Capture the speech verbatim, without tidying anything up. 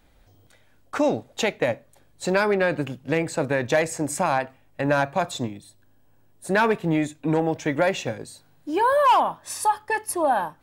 Cool, check that. So now we know the lengths of the adjacent side and the hypotenuse. So now we can use normal trig ratios. Ja, sokker toe.